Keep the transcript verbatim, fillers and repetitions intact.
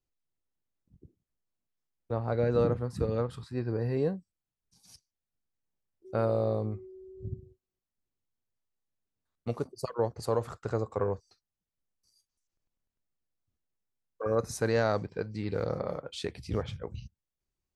لو حاجة عايز أغيرها في نفسي وأغيرها في شخصيتي تبقى هي أم... ممكن تسرع تسرع في اتخاذ القرارات. القرارات السريعة بتؤدي إلى أشياء كتير وحشة أوي.